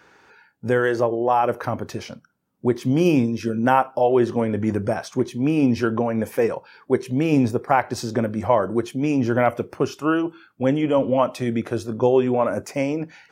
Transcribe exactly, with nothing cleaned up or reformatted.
there is a lot of competition, which means you're not always going to be the best, which means you're going to fail, which means the practice is going to be hard, which means you're going to have to push through when you don't want to because the goal you want to attain